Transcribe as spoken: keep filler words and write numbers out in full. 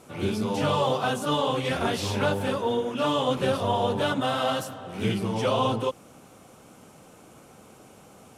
اینجا عزای اشرف اولاد آدم است. اینجا